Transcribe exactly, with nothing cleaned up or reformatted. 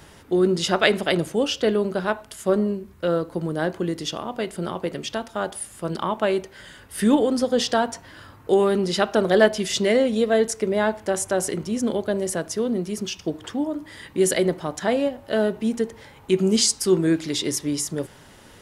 Und ich habe einfach eine Vorstellung gehabt von äh, kommunalpolitischer Arbeit, von Arbeit im Stadtrat, von Arbeit für unsere Stadt. Und ich habe dann relativ schnell jeweils gemerkt, dass das in diesen Organisationen, in diesen Strukturen, wie es eine Partei äh, bietet, eben nicht so möglich ist, wie ich es mir